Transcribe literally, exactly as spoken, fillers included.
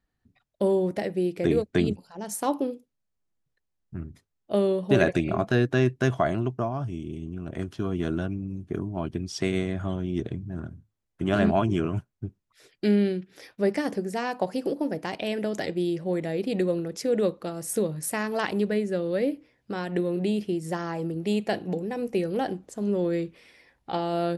Ừ, tại vì cái đường tiền đi tiền nó khá là sốc. ừ. Ờ, Với hồi lại từ đấy. nhỏ tới tới tới khoảng lúc đó thì như là em chưa bao giờ lên kiểu ngồi trên xe hơi như vậy, nên là tôi nhớ là em ói nhiều lắm. Ừ, với cả thực ra có khi cũng không phải tại em đâu, tại vì hồi đấy thì đường nó chưa được ờ, sửa sang lại như bây giờ ấy, mà đường đi thì dài, mình đi tận bốn năm tiếng lận, xong rồi ờ,